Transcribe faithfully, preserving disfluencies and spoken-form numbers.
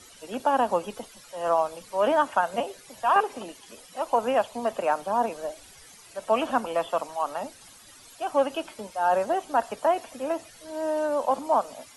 Επειδή η παραγωγή τεστοστερόνης μπορεί να φανεί και σε άλλες ηλικίες. Έχω δει, ας πούμε, τριαντάριδες με πολύ χαμηλές ορμόνες και έχω δει και εξηντάριδες με αρκετά υψηλές ε, ορμόνες.